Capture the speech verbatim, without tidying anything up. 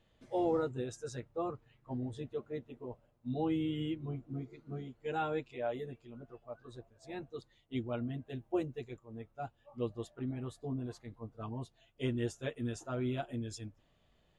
obras de este sector, como un sitio crítico muy, muy, muy, muy grave que hay en el kilómetro cuatro setecientos, igualmente el puente que conecta los dos primeros túneles que encontramos en esta, en esta vía en el sentido.